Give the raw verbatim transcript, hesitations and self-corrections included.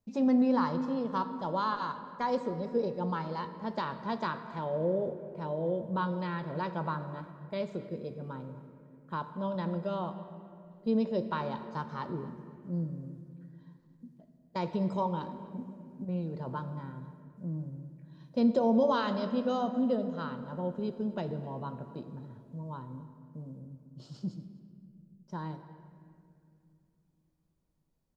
จริงๆมันมีหลายที่ครับแต่ว่าใกล้สุดนี่คือเอกมัยแล้วถ้าจากถ้าจากแถวแถวบางนาแถวลาดกระบังนะใกล้สุดคือเอกมัยครับนอกนั้นมันก็พี่ไม่เคยไปอ่ะสาขาอื่นอืมแต่คิงคองอ่ะมีอยู่แถวบางนาอืมเทนโจเมื่อวานเนี่ยพี่ก็เพิ่งเดินผ่านนะเพราะพี่เพิ่งไปเดอะมอลล์บางกะปิมาเมื่อวานอืมใช่